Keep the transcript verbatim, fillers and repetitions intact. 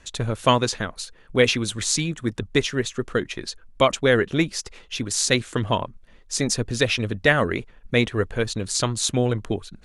to her father's house, where she was received with the bitterest reproaches, but where at least she was safe from harm, since her possession of a dowry made her a person of some small importance.